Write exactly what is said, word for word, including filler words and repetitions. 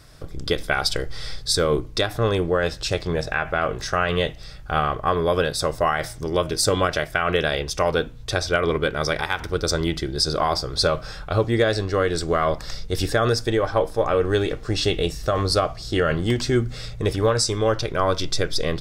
get faster. So definitely worth checking this app out and trying it. Um, I'm loving it so far. I loved it so much. I found it, I installed it, tested it out a little bit, and I was like, I have to put this on YouTube. This is awesome. So I hope you guys enjoyed as well. If you found this video helpful, I would really appreciate a thumbs up here on YouTube. And if you want to see more technology tips and